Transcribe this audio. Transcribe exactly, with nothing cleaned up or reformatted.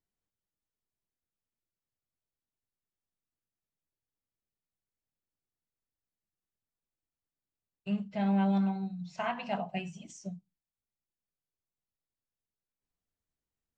Então ela não sabe que ela faz isso?